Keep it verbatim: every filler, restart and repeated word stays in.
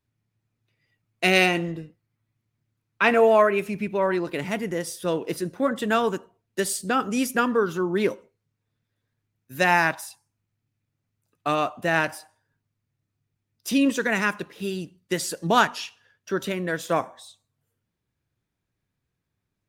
And I know already a few people are already looking ahead to this, so it's important to know that this these numbers are real. That uh, that teams are going to have to pay this much to retain their stars.